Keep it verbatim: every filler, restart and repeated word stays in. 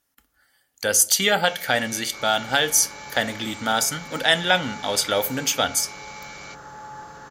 Das Tier hat keinen sichtbaren Hals, keine Gliedmaßen und einen langen, auslaufenden Schwanz.